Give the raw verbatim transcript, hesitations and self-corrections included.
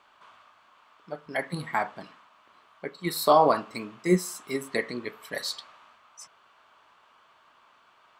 but nothing happened. But you saw one thing, this is getting refreshed.